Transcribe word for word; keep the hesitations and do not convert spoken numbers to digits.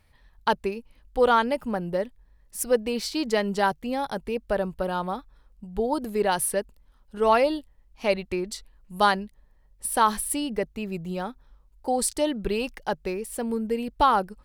ਅਤੇ ਪੌਰਾਣਿਕ ਮੰਦਰ, ਸਵਦੇਸ਼ੀ ਜਨਜਾਤੀਆਂ ਅਤੇ ਪਰੰਪਰਾਵਾਂ, ਬੌਧ ਵਿਰਾਸਤ, ਰਾਇਲ ਹੈਰੀਟੇਜ, ਵਨ, ਸਾਹਸੀ ਗਤੀਵਿਧੀਆਂ, ਕੋਸਟਲ ਬ੍ਰੇਕ ਅਤੇ ਸਮੁੰਦਰੀ ਭਾਗ